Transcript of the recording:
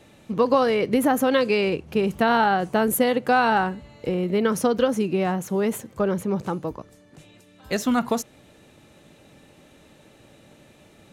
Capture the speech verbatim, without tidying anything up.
Un poco de, de esa zona que, que está tan cerca eh, de nosotros y que a su vez conocemos tan poco. Es una cosa